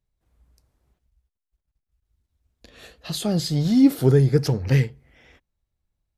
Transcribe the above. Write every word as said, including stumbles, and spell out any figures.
它算是衣服的一个种类。